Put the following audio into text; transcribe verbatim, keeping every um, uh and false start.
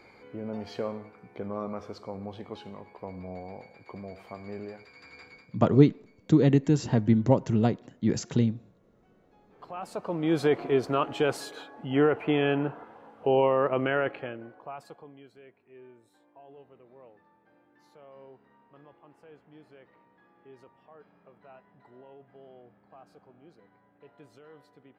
y una misión que no nada más es como músicos, sino como, como familia. But wait, two editors have been brought to light, you exclaim. Classical music is not just European or American. Classical music is all over the world. So Manuel Ponce's music is a part of that global classical music. It deserves to be